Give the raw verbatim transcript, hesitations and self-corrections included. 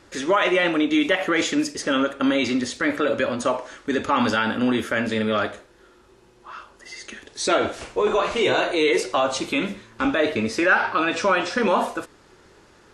Because right at the end, when you do your decorations, it's going to look amazing. Just sprinkle a little bit on top with the Parmesan, and all your friends are going to be like, wow, this is good. So, what we've got here is our chicken and bacon. You see that? I'm going to try and trim off the